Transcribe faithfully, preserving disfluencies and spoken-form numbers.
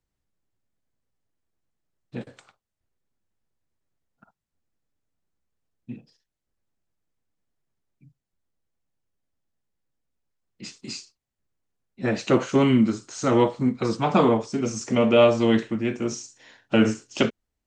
Ja. Yes. Ich, ich, ja, ich glaube schon, das, das ist aber auch, also es macht aber auch Sinn, dass es genau da so explodiert ist. Weil das, ich glaube,